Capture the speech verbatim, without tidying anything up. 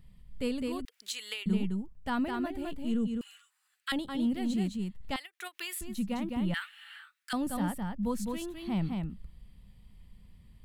तेलुगुत जिल्लेडू, तामिळमध्ये इरुप्पू आणि इंग्रजीत Calotropis gigantea कंसात बोस्ट्रिंग हेम्प.